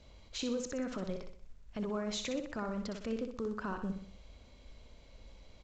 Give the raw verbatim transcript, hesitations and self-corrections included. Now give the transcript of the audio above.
She was barefooted, and wore a straight garment of faded blue cotton.